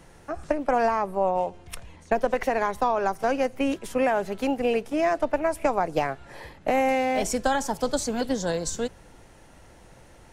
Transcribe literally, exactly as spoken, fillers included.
Πριν προλάβω να το επεξεργαστώ όλο αυτό, γιατί σου λέω, σε εκείνη την ηλικία το περνάς πιο βαριά. Ε... Εσύ τώρα σε αυτό το σημείο της ζωής σου